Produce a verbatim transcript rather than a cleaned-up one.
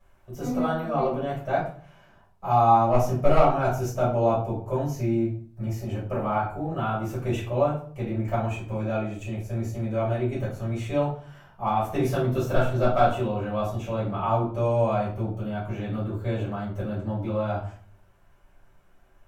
o cestovaniu mm-hmm. alebo nejak tak. A vlastne prvá moja cesta bola po konci, myslím, že prváku na vysokej škole, kedy mi kamoši povedali, že či nechcem ísť s nimi do Ameriky, tak som išiel. A vtedy sa mi to strašne zapáčilo, že vlastne človek má auto a je to úplne akože jednoduché, že má internet v mobile a